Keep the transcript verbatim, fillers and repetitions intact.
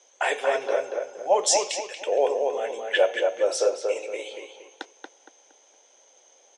I wonder, what's it with all money grabbing buzzers anyway?